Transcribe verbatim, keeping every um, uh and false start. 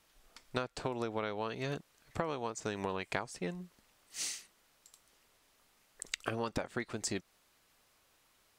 Not totally what I want yet. I probably want something more like Gaussian. I want that frequency